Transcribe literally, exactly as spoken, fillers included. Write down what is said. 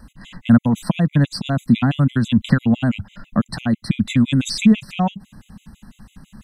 And about five minutes left, the Islanders and Carolina are tied two two in the C F L.